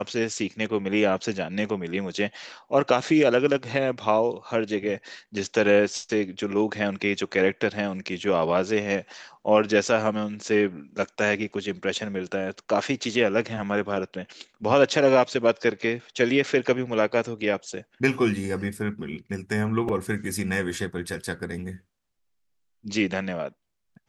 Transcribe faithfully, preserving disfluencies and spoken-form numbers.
आपसे सीखने को मिली, आपसे जानने को मिली मुझे। और काफी अलग अलग है भाव हर जगह, जिस तरह से जो लोग हैं उनके जो कैरेक्टर हैं, उनकी जो आवाजें हैं, और जैसा हमें उनसे लगता है कि कुछ इम्प्रेशन मिलता है, तो काफी चीजें अलग हैं हमारे भारत में। बहुत अच्छा लगा आपसे बात करके। चलिए फिर कभी मुलाकात होगी आपसे। बिल्कुल जी, अभी फिर मिल, मिलते हैं हम लोग और फिर किसी नए विषय पर चर्चा करेंगे। जी धन्यवाद।